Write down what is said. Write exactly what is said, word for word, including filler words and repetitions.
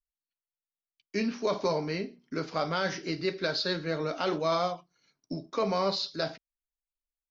Une fois formé, le fromage est déplacé vers le hâloir où commence l'affinage.